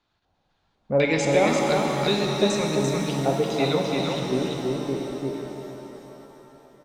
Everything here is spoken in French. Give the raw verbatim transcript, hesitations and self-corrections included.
Madagascar a deux espèces endémiques avec les langues et